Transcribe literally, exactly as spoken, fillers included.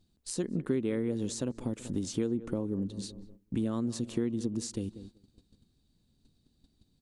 Certain grid areas are set apart for these yearly pilgrimages, beyond the securities of the state.